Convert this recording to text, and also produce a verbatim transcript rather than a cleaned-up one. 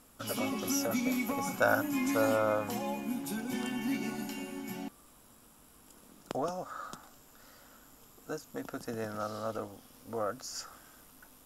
Is that, um, well, let me put it in another words.